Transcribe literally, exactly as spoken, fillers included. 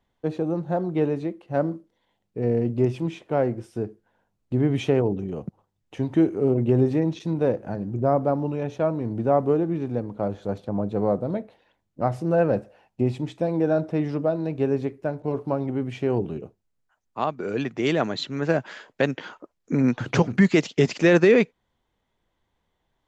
yaşadığın hem gelecek hem e, geçmiş kaygısı gibi bir şey oluyor. Çünkü e, geleceğin içinde hani bir daha ben bunu yaşar mıyım? Bir daha böyle biriyle mi karşılaşacağım acaba demek. Aslında evet. Geçmişten gelen tecrübenle gelecekten korkman gibi bir şey oluyor. Abi öyle değil ama şimdi mesela ben ım, çok büyük etk- etkileri de yok